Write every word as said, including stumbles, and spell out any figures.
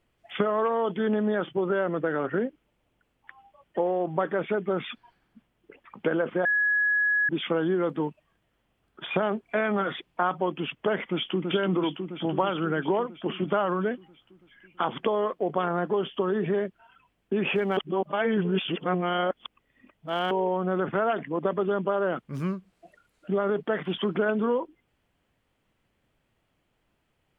Θεωρώ ότι είναι μια σπουδαία μεταγραφή. Ο Μπακασέτας τελευταία τη σφραγίδα του σαν ένας από τους παίχτες του κέντρου που βάζουν γκολ, που σουτάρουν. Αυτό ο Παναθηναϊκός το είχε, είχε να το πάει να, να τον Ελευθεράκη όταν παίζανε παρέα. Mm-hmm. Δηλαδή παίχτες του κέντρου